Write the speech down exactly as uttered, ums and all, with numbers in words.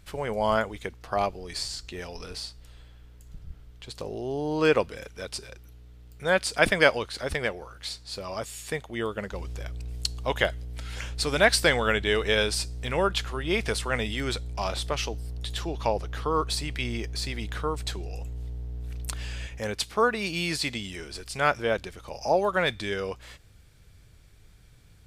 if we want, we could probably scale this just a little bit. That's it. And that's, I think that looks, I think that works. So I think we are going to go with that. Okay. So the next thing we're going to do is, in order to create this, we're going to use a special tool called the Curve, C V Curve tool. And it's pretty easy to use. It's not that difficult. All we're going to do